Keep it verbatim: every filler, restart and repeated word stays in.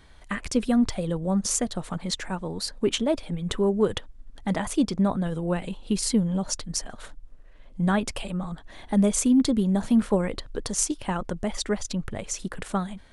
Active young Taylor once set off on his travels, which led him into a wood, and as he did not know the way, he soon lost himself. Night came on, and there seemed to be nothing for it but to seek out the best resting place he could find.